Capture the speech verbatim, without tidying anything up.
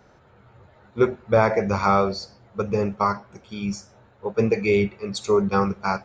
Looked back at the house, but then parked the keys, opened the gate and strode down the path.